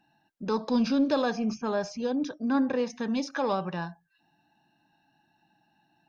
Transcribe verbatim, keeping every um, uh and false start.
Del conjunt de les instal·lacions no en resta més que l'obra.